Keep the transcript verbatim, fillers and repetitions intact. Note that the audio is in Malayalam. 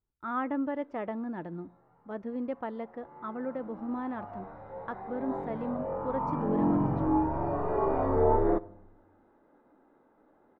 ആഡംബര ചടങ്ങ് നടന്നു. വധുവിൻ്റെ പല്ലക്ക് അവളുടെ ബഹുമാനാർത്ഥം അക്ബറും സലീമും കുറച്ചു ദൂരം വഹിച്ചു.